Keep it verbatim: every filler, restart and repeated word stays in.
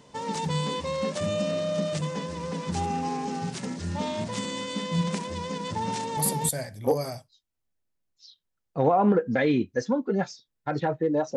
ممثل مساعد اللي هو هو امر بعيد بس ممكن يحصل، محدش عارف ايه اللي هيحصل.